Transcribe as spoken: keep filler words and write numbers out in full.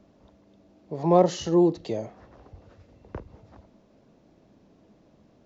в маршрутке